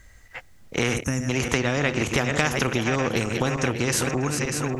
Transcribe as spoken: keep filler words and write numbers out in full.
Eh, me diste ir a ver a Cristian Castro, que yo encuentro que es un